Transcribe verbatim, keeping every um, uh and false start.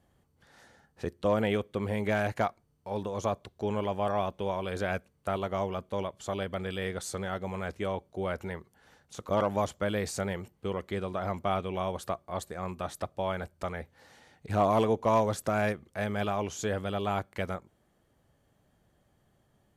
Sitten toinen juttu, mihinkä ehkä oltu osattu kunnolla varautua, oli se, että tällä kaudella tuolla salibändiliigassa niin aika monet joukkueet, niin karvauspelissä niin pyrkii tuolta ihan päätylauvasta asti antaa sitä painetta, niin ihan alkukaudesta ei, ei meillä ollut siihen vielä lääkkeitä